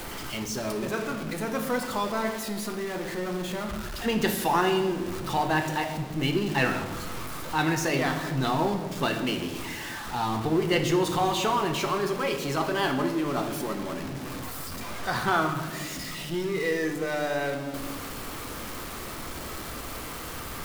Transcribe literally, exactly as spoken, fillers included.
And so is that the is that the first callback to something that occurred on the show? I mean, define callback. To, I, maybe I don't know. I'm gonna say yeah. no, but maybe. Um, but we then Jules calls Sean, and Sean is awake. He's up and at him. What is he doing up at four in the morning? Um, he is. Uh,